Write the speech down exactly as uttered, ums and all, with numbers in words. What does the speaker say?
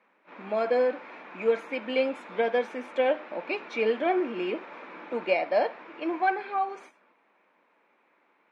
mother, your siblings, brother, sister, okay, children live together in one house.